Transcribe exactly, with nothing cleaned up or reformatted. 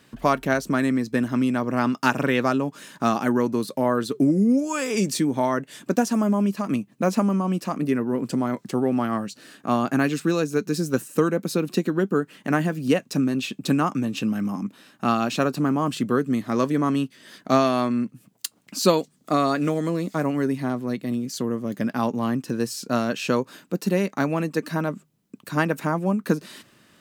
podcast. My name is Benjamin Abraham Arevalo. Uh, I wrote those R's way too hard, but that's how my mommy taught me. That's how my mommy taught me, you know, roll, to my to roll my R's. Uh, and I just realized that this is the third episode of Ticket Ripper, and I have yet to mention to not mention my mom. Uh, shout out to my mom. She birthed me. I love you, mommy. Um, so. Uh, normally, I don't really have, like, any sort of, like, an outline to this, uh, show, but today I wanted to kind of, kind of have one, because